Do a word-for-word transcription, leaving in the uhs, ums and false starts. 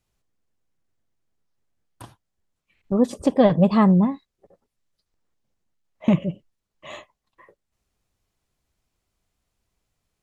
หรือว่าฉันจะเกิดไม่ทันนะ